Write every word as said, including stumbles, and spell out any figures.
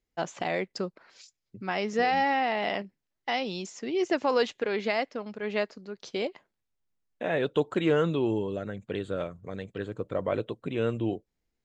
Tá certo. Mas É. é, é isso. E você falou de projeto, é um projeto do quê? É, eu tô criando lá na empresa, lá na empresa que eu trabalho, eu tô criando